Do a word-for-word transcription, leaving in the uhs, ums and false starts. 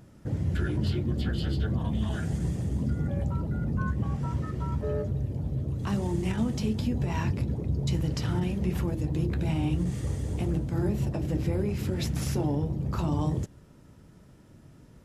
Dream sequencer system online. I will now take you back to the time before the Big Bang and the birth of the very first soul called